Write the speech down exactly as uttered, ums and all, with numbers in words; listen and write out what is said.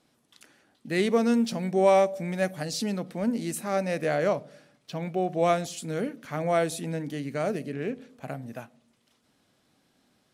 네이버는 정보와 국민의 관심이 높은 이 사안에 대하여 정보 보안 수준을 강화할 수 있는 계기가 되기를 바랍니다.